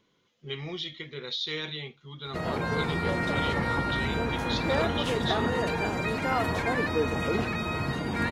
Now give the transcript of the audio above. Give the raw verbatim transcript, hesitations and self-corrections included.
Le musiche della serie includono canzoni di autori emergenti e storici.